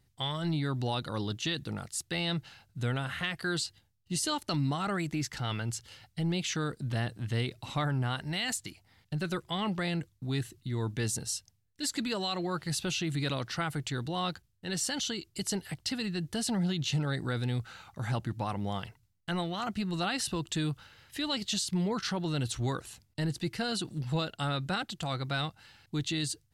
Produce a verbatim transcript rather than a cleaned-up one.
on your blog are legit, they're not spam, they're not hackers, you still have to moderate these comments and make sure that they are not nasty and that they're on brand with your business. This could be a lot of work, especially if you get a lot of traffic to your blog, and essentially it's an activity that doesn't really generate revenue or help your bottom line. And a lot of people that I spoke to feel like it's just more trouble than it's worth. And it's because what I'm about to talk about, which is